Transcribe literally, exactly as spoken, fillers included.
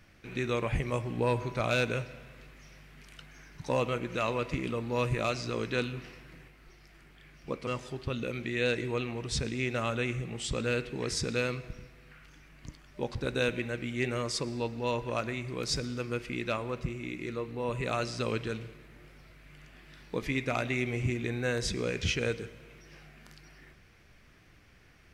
رحمه الله تعالى قام بالدعوة إلى الله عز وجل وتبع خطى الأنبياء والمرسلين عليهم الصلاة والسلام، واقتدى بنبينا صلى الله عليه وسلم في دعوته إلى الله عز وجل وفي تعليمه للناس وإرشاده.